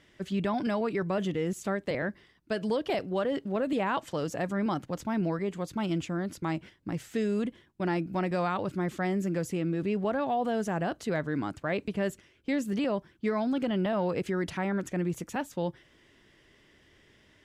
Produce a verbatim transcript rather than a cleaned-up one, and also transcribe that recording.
If you don't know what your budget is, start there. But look at what is, what are the outflows every month? What's my mortgage? What's my insurance? My my food? When I want to go out with my friends and go see a movie, what do all those add up to every month, right? Because here's the deal. You're only going to know if your retirement's going to be successful